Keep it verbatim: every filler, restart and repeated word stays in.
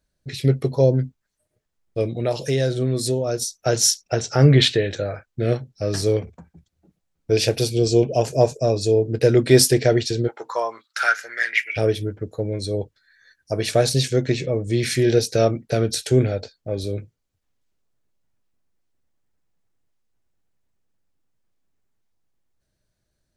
ich mitbekommen. Ähm, und auch eher so nur so als, als, als Angestellter, ne? Also, also ich habe das nur so auf, auf, also mit der Logistik habe ich das mitbekommen, Teil vom Management habe ich mitbekommen und so. Aber ich weiß nicht wirklich, ob- wie viel das da, damit zu tun hat. Also,